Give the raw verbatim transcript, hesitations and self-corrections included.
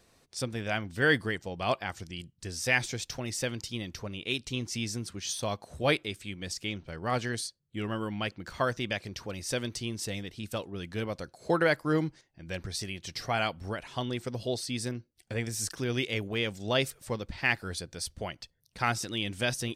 Something that I'm very grateful about after the disastrous twenty seventeen and twenty eighteen seasons, which saw quite a few missed games by Rodgers. You'll remember Mike McCarthy back in twenty seventeen saying that he felt really good about their quarterback room and then proceeding to trot out Brett Hundley for the whole season. I think this is clearly a way of life for the Packers at this point, constantly investing